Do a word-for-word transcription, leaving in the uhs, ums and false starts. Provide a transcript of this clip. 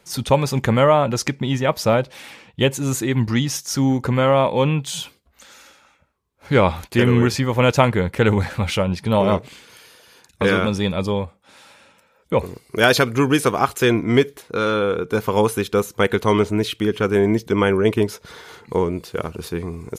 zu Thomas und Kamara, das gibt mir easy Upside. Jetzt ist es eben Brees zu Kamara und ja, dem Callaway. Receiver von der Tanke, Callaway wahrscheinlich, genau, ja. ja. Also ja. wird man sehen, also ja. Ja, ich habe Drew Brees auf achtzehn mit äh, der Voraussicht, dass Michael Thomas nicht spielt. Ich hatte ihn nicht in meinen Rankings und ja, deswegen